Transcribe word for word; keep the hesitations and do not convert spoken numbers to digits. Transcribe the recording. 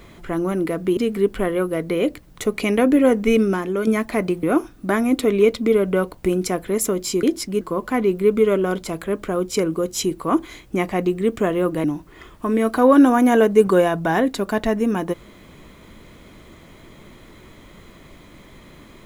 prang'wen gabich digri prariyo gadek, to kendo biro dhi malo nyaka digri, bang'e to liet biro dok piny chakre saa ochiko giko ka digri biro lor chakre prauchiel gochiko nyaka digri prariyo gang'wen. Omiyo kawuono wanyalo dhi goyo abal to kata dhi madho